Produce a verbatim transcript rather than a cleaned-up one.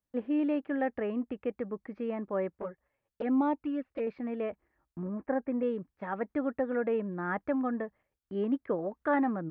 ഡൽഹിയിലേക്കുള്ള train ticket book ചെയ്യാൻ പോയപ്പോൾ M R T S സ്റ്റേഷനിലെ മൂത്രത്തിന്റെയും ചവറ്റുകുട്ടകളുടെയും നാറ്റം കൊണ്ട് എനിക്ക് ഓക്കാനം വന്നു.